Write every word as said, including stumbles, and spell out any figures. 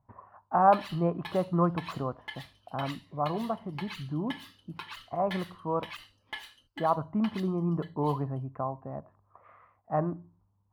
Um, nee, ik kijk nooit op grootste. Um, waarom dat je dit doet, is eigenlijk voor ja, de tintelingen in de ogen, zeg ik altijd. En